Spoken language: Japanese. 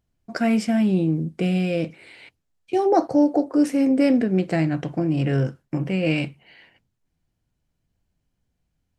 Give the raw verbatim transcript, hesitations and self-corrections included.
会社員で、一応まあ広告宣伝部みたいなところにいるので、